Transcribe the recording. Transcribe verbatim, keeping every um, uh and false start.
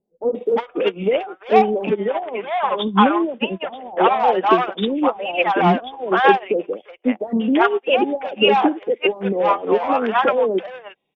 It's, it's, it's very, los niños engañados, familia, madre, y también quería decirte cuando hablamos ustedes